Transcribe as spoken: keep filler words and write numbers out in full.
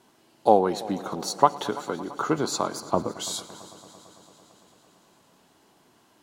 Always be constructive when you criticize others.